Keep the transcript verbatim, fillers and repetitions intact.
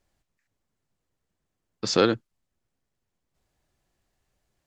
A sério?